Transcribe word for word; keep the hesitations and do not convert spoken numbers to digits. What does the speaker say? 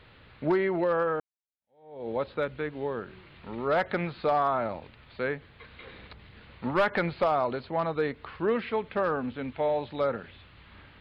We were, oh, what's that big word? Reconciled. See? Reconciled. It's one of the crucial terms in Paul's letters.